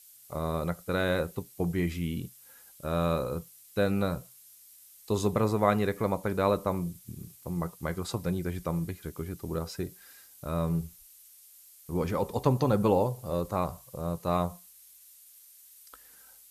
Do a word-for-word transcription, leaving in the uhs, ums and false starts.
na které to poběží. Ten, to zobrazování reklam a tak dále, tam, tam Microsoft není, takže tam bych řekl, že to bude asi, um, že o, o tom to nebylo, ta, ta